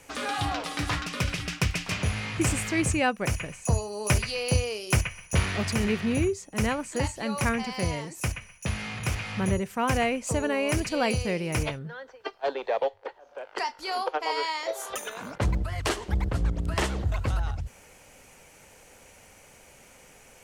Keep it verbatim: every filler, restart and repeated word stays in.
This is three C R Breakfast. Oh, yeah. Alternative news, analysis and current affairs. Monday to Friday, seven a m till eight thirty a m. Only double. Clap your hands.